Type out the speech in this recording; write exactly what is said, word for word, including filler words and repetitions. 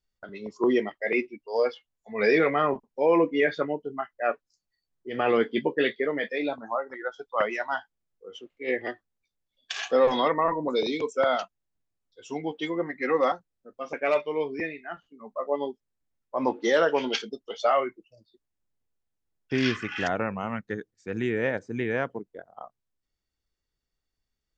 también influye más carito y todo eso. Como le digo, hermano, todo lo que lleva esa moto es más caro. Y más los equipos que le quiero meter y las mejoras que le quiero hacer todavía más. Por eso es que, ¿eh? Pero no, hermano, como le digo, o sea, es un gustico que me quiero dar. No es para sacarla todos los días ni nada, sino para cuando, cuando quiera, cuando me siento estresado y cosas así. Sí, sí, claro, hermano, es que esa es la idea, esa es la idea, porque ah,